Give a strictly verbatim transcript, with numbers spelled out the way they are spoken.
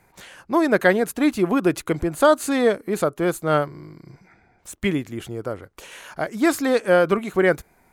Ну и, наконец, третий — выдать компенсации и, соответственно, спилить лишние этажи. Если других вариантов